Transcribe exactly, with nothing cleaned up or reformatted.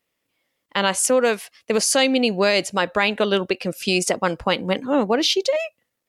And I sort of, there were so many words, my brain got a little bit confused at one point and went, oh, what does she do?